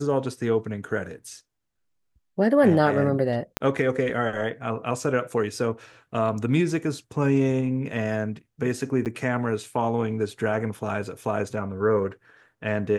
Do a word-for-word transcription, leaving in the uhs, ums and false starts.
is all just the opening credits. Why do I and, not remember that? Okay, okay, all right. I'll I'll set it up for you. So um, the music is playing, and basically the camera is following this dragonfly as it flies down the road, and